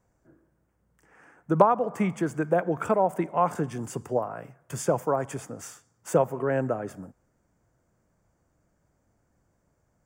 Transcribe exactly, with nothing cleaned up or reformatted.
The Bible teaches that that will cut off the oxygen supply to self-righteousness, self-aggrandizement.